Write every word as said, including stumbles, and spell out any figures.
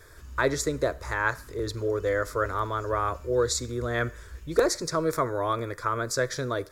I just think that path is more there for an Amon-Ra or a CeeDee Lamb. You guys can tell me if I'm wrong in the comment section. Like,